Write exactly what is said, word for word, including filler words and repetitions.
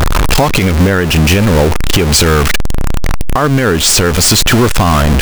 Talking of marriage in general, he observed, our marriage service is too refined.